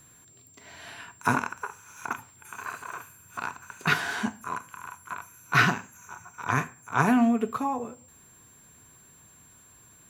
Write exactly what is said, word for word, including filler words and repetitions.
I, I, I, I, I don't know what to call it.